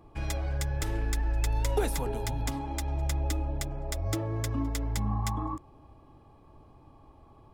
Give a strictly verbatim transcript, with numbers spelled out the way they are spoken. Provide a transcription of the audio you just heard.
Where's for the